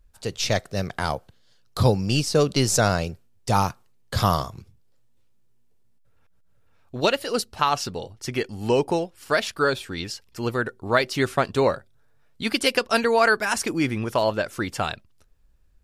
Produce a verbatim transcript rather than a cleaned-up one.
to check them out. comiso design dot com. What if it was possible to get local, fresh groceries delivered right to your front door? You could take up underwater basket weaving with all of that free time.